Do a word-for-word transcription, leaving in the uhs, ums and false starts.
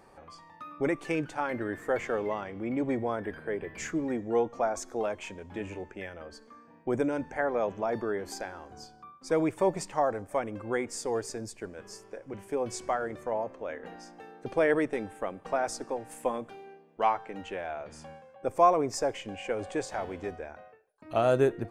When it came time to refresh our line, we knew we wanted to create a truly world-class collection of digital pianos with an unparalleled library of sounds. So we focused hard on finding great source instruments that would feel inspiring for all players, to play everything from classical, funk, rock, and jazz. The following section shows just how we did that. Uh, the, the